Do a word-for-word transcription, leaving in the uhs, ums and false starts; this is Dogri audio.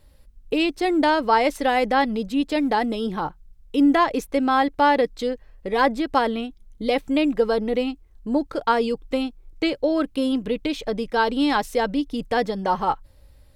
एह् झंडा वायसराय दा निजी झंडा नेईं हा, इं'दा इस्तेमाल भारत च राज्यपालें, लेफ्टिनेंट गवर्नरें, मुक्ख आयुक्तें ते होर केईं ब्रिटिश अधिकारियें आसेआ बी कीता जंदा हा।